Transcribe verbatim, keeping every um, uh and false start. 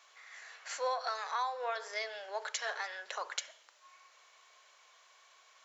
For an hour they walked and talked.